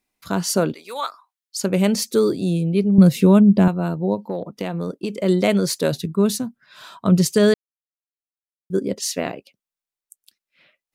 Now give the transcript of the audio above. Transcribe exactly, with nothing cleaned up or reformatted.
frasolgte jord. Så ved hans død i nitten fjorten, der var Vorgård dermed et af landets største godser. Om det stadig ved jeg desværre ikke.